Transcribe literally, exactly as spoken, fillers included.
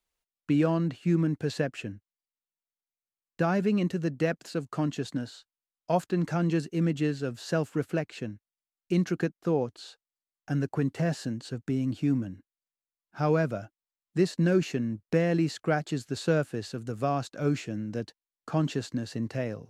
beyond human perception. Diving into the depths of consciousness often conjures images of self-reflection, intricate thoughts, and the quintessence of being human. However, this notion barely scratches the surface of the vast ocean that consciousness entails.